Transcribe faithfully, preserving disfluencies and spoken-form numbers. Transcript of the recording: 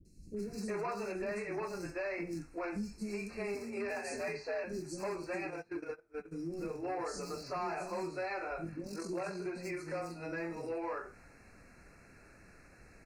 It wasn't a day. It wasn't the day when he came in and they said, "Hosanna to the, the, the Lord, the Messiah. Hosanna! Blessed is he who comes in the name of the Lord."